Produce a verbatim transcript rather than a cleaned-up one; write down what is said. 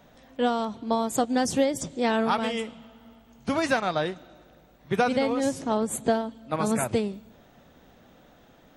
र म सपना श्रेष्ठ यहाँहरुमा हामी दुवै जनालाई बिदा दिनुहोस्। नमस्ते।